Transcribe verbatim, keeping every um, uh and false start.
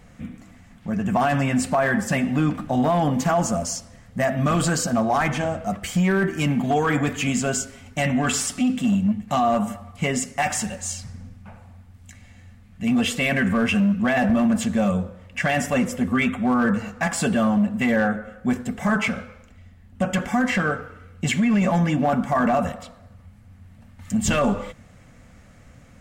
where the divinely inspired Saint Luke alone tells us that Moses and Elijah appeared in glory with Jesus and were speaking of his exodus. The English Standard Version, read moments ago, translates the Greek word exodon there with departure. But departure is really only one part of it. And so,